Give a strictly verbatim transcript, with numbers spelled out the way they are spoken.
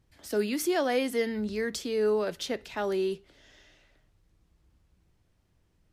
So U C L A is in year two of Chip Kelly.